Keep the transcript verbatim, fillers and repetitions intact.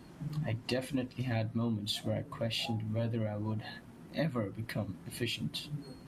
I definitely had moments where I questioned whether I would ever become efficient.